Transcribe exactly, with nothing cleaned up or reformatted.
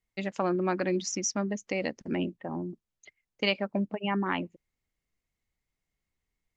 esteja falando uma grandíssima besteira também, então teria que acompanhar mais.